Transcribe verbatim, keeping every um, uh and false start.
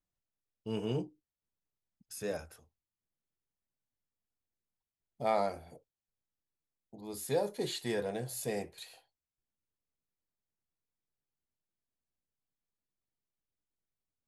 Uhum, certo. Ah, você é festeira, né? Sempre.